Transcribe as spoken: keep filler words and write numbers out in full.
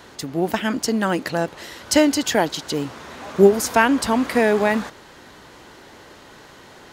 to Wolverhampton nightclub turned to tragedy. Wolves fan Tom Kerwin